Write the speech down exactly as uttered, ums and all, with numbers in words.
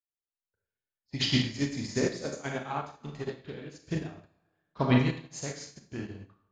Sie stilisiert sich selbst als eine Art intellektuelles Pin-up, kombiniert Sex mit Bildung.